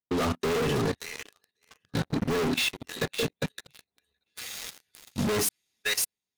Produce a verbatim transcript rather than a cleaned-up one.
Allah değerine bu işi